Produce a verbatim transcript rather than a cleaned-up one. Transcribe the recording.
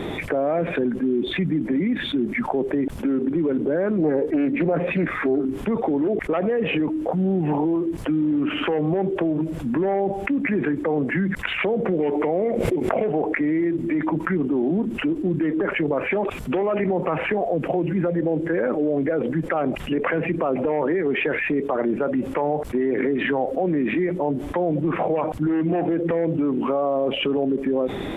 jusqu'à celle de Sidi Driss du comté de Bliwelben et du massif de Kolo. La neige couvre de son manteau blanc toutes les étendues sans pour autant provoquer des coupures de route ou des perturbations dans l'alimentation en produits alimentaires ou en gaz butane. Les principales denrées recherchées par les habitants des régions enneigées en temps de froid. Le mauvais temps devra, selon Météo